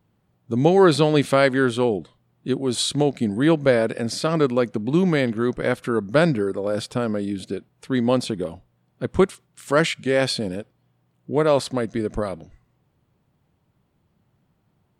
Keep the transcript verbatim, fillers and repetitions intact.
The mower is only five years old. It was smoking real bad and sounded like the Blue Man Group after a bender the last time I used it, three months ago. I put fresh gas in it. What else might be the problem?